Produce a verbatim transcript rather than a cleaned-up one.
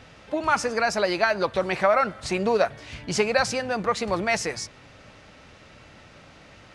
Pumas es gracias a la llegada del doctor Mejía Barón, sin duda, y seguirá siendo en próximos meses.